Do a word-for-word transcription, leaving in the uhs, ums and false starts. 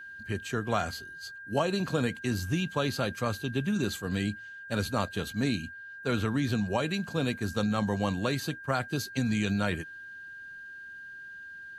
Pitch your glasses. Whiting Clinic is the place I trusted to do this for me, and it's not just me. There's a reason Whiting Clinic is the number one LASIK practice in the United States.